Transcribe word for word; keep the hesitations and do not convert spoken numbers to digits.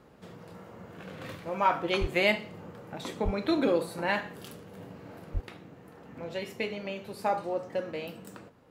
Vamos abrir e ver. Acho que ficou muito grosso, né? Eu já experimento o sabor também.